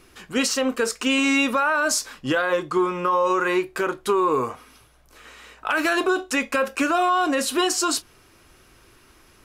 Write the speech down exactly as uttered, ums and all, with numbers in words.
Visiem, kas gyvas, jeigu nori kartu. Ar gali būti, kad kronis visus